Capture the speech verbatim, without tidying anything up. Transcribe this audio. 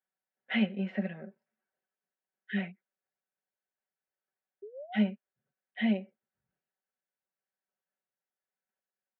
はい、インスタグラム。はい。はい。はい。